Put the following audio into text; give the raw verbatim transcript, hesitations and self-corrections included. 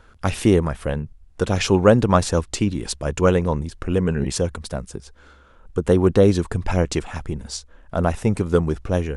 I fear, my friend, that I shall render myself tedious by dwelling on these preliminary circumstances, but they were days of comparative happiness, and I think of them with pleasure,